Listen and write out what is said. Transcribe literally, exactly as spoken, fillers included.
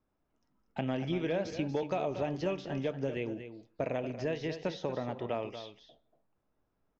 En el llibre s'invoca als àngels en lloc de Déu, per realitzar gestes sobrenaturals.